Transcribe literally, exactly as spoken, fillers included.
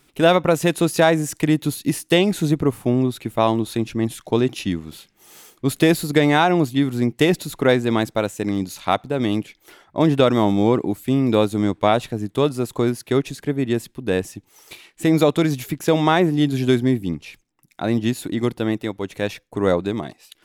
que leva para as redes sociais escritos extensos e profundos que falam dos sentimentos coletivos. Os textos ganharam os livros em textos cruéis demais para serem lidos rapidamente, Onde Dorme o Amor, O Fim em Doses Homeopáticas e Todas as Coisas que Eu Te Escreveria Se Pudesse, sendo os autores de ficção mais lidos de dois mil e vinte. Além disso, Igor também tem o podcast Cruel Demais.